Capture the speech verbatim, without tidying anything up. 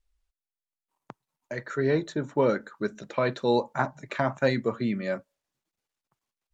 A creative work with the title At the Cafe Bohemia.